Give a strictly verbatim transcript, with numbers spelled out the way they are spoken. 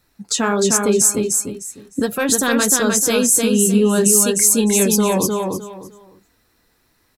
Charlie Stacy. The first time I saw Stacy, he was sixteen years old.